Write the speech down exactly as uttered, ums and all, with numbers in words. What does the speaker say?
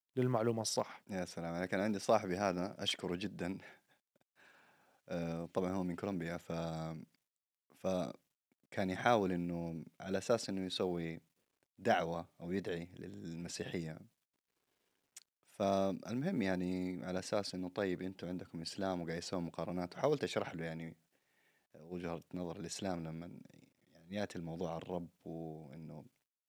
للمعلومة الصح. يا سلام، أنا كان عندي صاحبي هذا أشكره جدا. آه، طبعا هو من كولومبيا، ف فكان يحاول إنه على أساس إنه يسوي دعوة أو يدعي للمسيحية. فالمهم يعني على أساس إنه طيب أنتوا عندكم إسلام وقاعد يسوي مقارنات، وحاولت أشرح له يعني وجهة نظر الإسلام لما يعني يأتي الموضوع عن الرب، وإنه